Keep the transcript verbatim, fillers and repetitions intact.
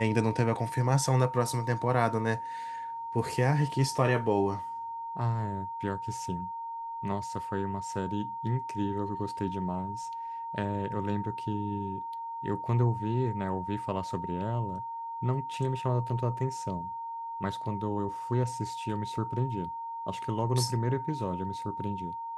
Ainda não teve a confirmação da próxima temporada, né? Porque, ai, que história boa. Ah, é, pior que sim. Nossa, foi uma série incrível que eu gostei demais. É, eu lembro que eu, quando eu vi, né, ouvi falar sobre ela, não tinha me chamado tanto a atenção. Mas quando eu fui assistir, eu me surpreendi. Acho que logo no primeiro episódio eu me surpreendi.